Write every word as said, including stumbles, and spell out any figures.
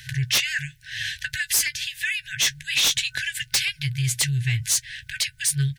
Bruchero, the Pope said he very much wished he could have attended these two events, but it was not